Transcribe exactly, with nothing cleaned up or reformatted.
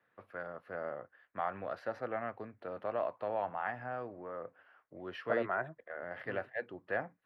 ف ف مع المؤسسة اللي أنا كنت طالع أتطوّع معاها و فرَق وشوية معاها؟ آآ إمم. خلافات وبتاع.